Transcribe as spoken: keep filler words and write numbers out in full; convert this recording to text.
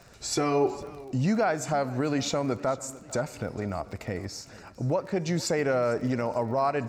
So you guys have really shown that that's definitely not the case. What could you say to, you know, a rotted